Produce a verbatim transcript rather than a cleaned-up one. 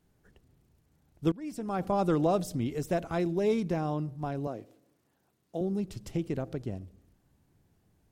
The reason my Father loves me is that I lay down my life, only to take it up again.